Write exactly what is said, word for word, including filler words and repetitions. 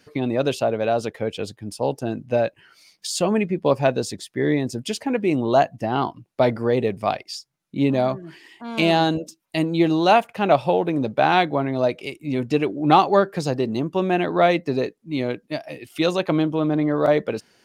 working on the other side of it as a coach, as a consultant, that so many people have had this experience of just kind of being let down by great advice, you know, mm. Mm. and, and you're left kind of holding the bag, wondering like, it, you know, did it not work because I didn't implement it right? Did it, you know, it feels like I'm implementing it right, but it's